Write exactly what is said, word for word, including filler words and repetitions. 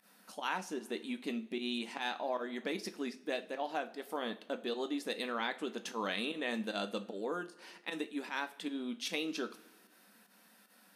classes that you can be, ha- or you're basically, that they all have different abilities that interact with the terrain and the, the boards, and that you have to change your